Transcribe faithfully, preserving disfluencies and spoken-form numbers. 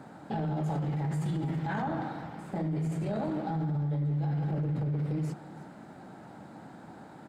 uh, fabrikasi metal, stainless steel, uh, dan juga produk-produk